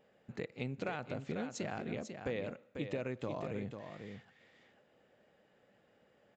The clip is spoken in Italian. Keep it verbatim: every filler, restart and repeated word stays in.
entrata finanziaria per i territori.